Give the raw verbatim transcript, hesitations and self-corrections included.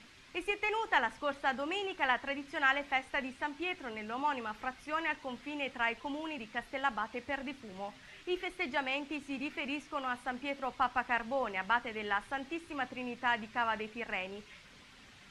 E si è tenuta la scorsa domenica la tradizionale festa di San Pietro nell'omonima frazione al confine tra i comuni di Castellabate e Perdifumo. I festeggiamenti si riferiscono a San Pietro Papa Carbone, abate della Santissima Trinità di Cava dei Tirreni,